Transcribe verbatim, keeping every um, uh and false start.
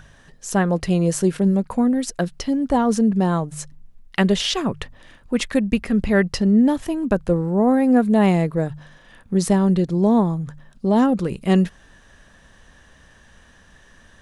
simultaneously from the corners of ten thousand mouths, and a shout, which could be compared to nothing but the roaring of Niagara, resounded long, loudly, and